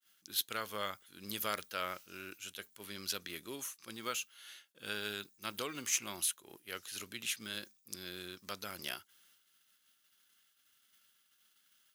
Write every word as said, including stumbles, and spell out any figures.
sprawa niewarta, że tak powiem, zabiegów, ponieważ na Dolnym Śląsku, jak zrobiliśmy badania